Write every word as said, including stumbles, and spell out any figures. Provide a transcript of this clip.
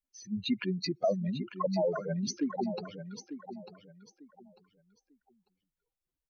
Fungi principalment com a organista i compositor.